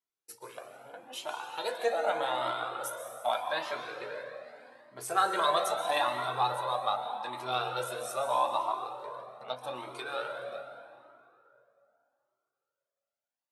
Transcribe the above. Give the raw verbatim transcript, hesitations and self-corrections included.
مش حاجات كده انا ما استوعبتهاش قبل كده، بس انا عندي معلومات سطحيه عنها، بعرف العب بعد قدامي كده انزل الزرع واقعد احرك كده، انا اكتر من كده